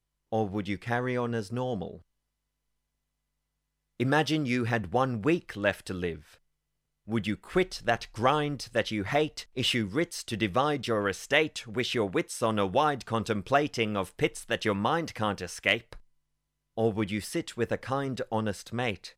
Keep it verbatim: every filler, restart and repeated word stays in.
Or would you carry on as normal? Imagine you had one week left to live. Would you quit that grind that you hate, issue writs to divide your estate, wish your wits on a wide contemplating of pits that your mind can't escape? Or would you sit with a kind honest mate,